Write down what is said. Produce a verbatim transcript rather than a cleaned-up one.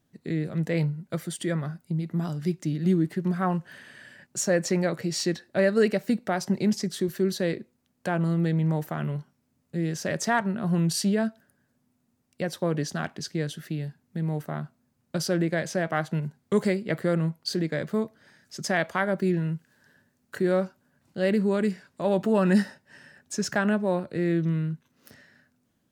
øh, om dagen og forstyrre mig i mit meget vigtige liv i København. Så jeg tænker, okay, shit. Og jeg ved ikke, jeg fik bare sådan en instinktiv følelse af, der er noget med min morfar nu. Øh, så jeg tager den, og hun siger, jeg tror, det er snart, det sker, Sofie, med morfar. Og så, ligger jeg, så er jeg bare sådan, okay, jeg kører nu. Så ligger jeg på. Så tager jeg prakkerbilen, kører rigtig hurtigt over bordene til Skanderborg. Øhm,